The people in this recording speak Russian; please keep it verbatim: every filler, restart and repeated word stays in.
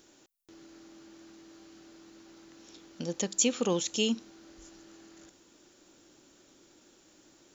детектив русский